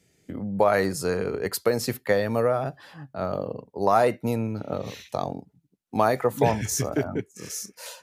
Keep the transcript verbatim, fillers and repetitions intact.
buy the expensive camera, uh, lightning, uh, там, microphones, and